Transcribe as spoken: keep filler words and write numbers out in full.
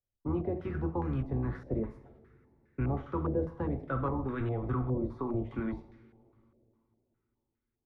Никаких дополнительных средств. Но чтобы доставить оборудование в другую солнечную систему,